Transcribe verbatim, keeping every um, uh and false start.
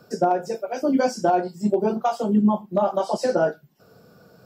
E através da universidade, desenvolver o educacionismo na, na, na sociedade.